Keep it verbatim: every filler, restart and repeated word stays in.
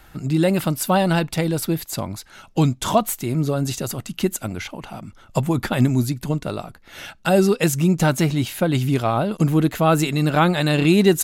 Die Länge von zweieinhalb Taylor Swift-Songs. Und trotzdem sollen sich das auch die Kids angeschaut haben, obwohl keine Musik drunter lag. Also es ging tatsächlich völlig viral und wurde quasi in den Rang einer Rede